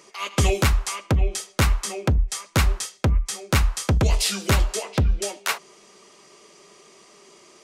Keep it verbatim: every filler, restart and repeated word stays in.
I know, I know, I know, I know, I know what you want, what you want.